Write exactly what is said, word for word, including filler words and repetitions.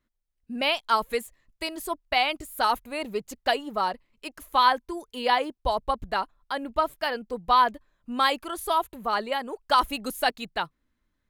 ਮੈਂ ਆਫ਼ਿਸ ਤਿੰਨ ਸੌ ਪੈਂਹਠ ਸਾਫਟਵੇਅਰ ਵਿੱਚ ਕਈ ਵਾਰ ਇੱਕ ਫਾਲਤੂ ਏ ਆਈ ਪੌਪਅਪ ਦਾ ਅਨੁਭਵ ਕਰਨ ਤੋਂ ਬਾਅਦ ਮਾਈਕ੍ਰੋਸਾਫਟ ਵਾਲਿਆਂ ਨੂੰ ਕਾਫ਼ੀ ਗੁੱਸਾ ਕੀਤਾ।